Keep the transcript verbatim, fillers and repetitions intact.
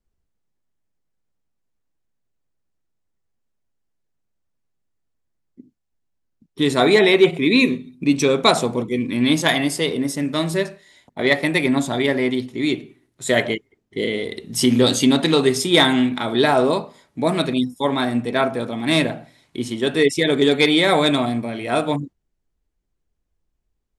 Que sabía leer y escribir, dicho de paso, porque en en esa, en ese, en ese entonces había gente que no sabía leer y escribir. O sea que, que si, lo- si no te lo decían hablado, vos no tenías forma de enterarte de otra manera. Y si yo te decía lo que yo quería, bueno, en realidad vos...